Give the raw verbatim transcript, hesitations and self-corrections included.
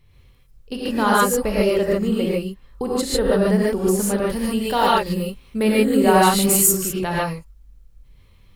ਇੱਕ ਨਾਜ਼ੁਕ ਪਹਿਲਕਦਮੀ ਲਈ ਉੱਚ ਪ੍ਰਬੰਧਨ ਤੋਂ ਸਮਰਥਨ ਦੀ ਘਾਟ ਨੇ ਮੈਨੂੰ ਨਿਰਾਸ਼ ਮਹਿਸੂਸ ਕੀਤਾ ਹੈ।